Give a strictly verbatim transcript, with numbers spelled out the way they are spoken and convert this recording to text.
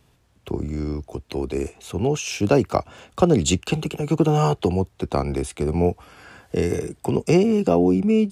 ということで、その主題歌かなり実験的な曲だなと思ってたんですけども、えー、この映画をイメー